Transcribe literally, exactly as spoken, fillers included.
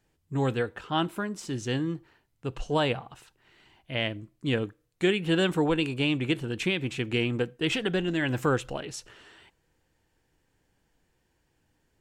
nor their conference is in the playoff. And, you know, goody to them for winning a game to get to the championship game, but they shouldn't have been in there in the first place.